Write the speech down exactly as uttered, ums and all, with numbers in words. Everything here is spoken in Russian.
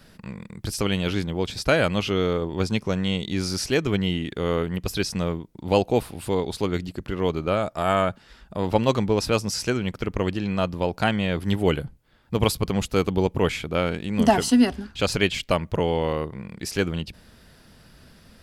представление о жизни волчьей стаи, оно же возникло не из исследований э, непосредственно волков в условиях дикой природы, да, а во многом было связано с исследованиями, которые проводили над волками в неволе. Ну, просто потому что это было проще, да. И, ну, да, все верно. Сейчас речь там про исследования типа